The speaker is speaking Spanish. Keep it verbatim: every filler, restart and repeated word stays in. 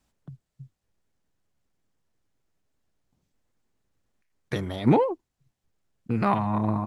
¿Tenemos? No.